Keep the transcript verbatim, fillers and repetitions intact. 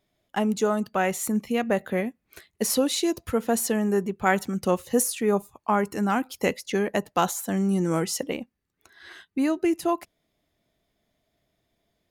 I'm joined by Cynthia Becker, Associate Professor in the Department of History of Art and Architecture at Boston University. We will be talking